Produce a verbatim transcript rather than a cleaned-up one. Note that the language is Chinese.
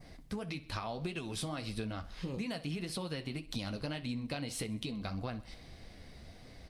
拄啊日头要落山的时阵啊，你若伫迄个所在伫咧行，就敢若人间的仙境共款。